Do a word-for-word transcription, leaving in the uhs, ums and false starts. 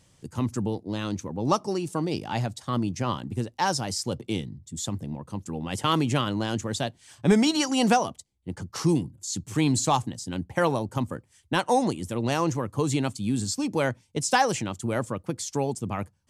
the comfortable loungewear. Well, luckily for me, I have Tommy John, because as I slip in to something more comfortable, my Tommy John loungewear set, I'm immediately enveloped in a cocoon of supreme softness and unparalleled comfort. Not only is their loungewear cozy enough to use as sleepwear, it's stylish enough to wear for a quick stroll to the park